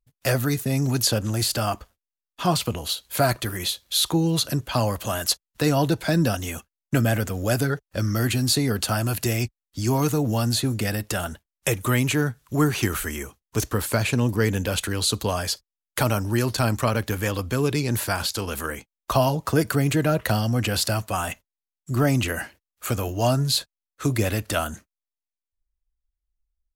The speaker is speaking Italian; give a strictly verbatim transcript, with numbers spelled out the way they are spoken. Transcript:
everything would suddenly stop. Hospitals, factories, schools, and power plants, they all depend on you. No matter the weather, emergency, or time of day, you're the ones who get it done. At Grainger, we're here for you with professional-grade industrial supplies. Count on real-time product availability and fast delivery. Call, click Grainger dot com, or just stop by. Grainger, for the ones who get it done.